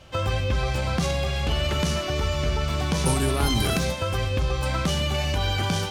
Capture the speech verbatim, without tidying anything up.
Audiolandia.